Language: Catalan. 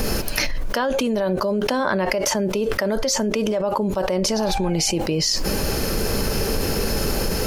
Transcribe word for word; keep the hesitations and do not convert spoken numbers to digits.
Cal tindre en compte, en aquest sentit, que no té sentit llevar competències als municipis.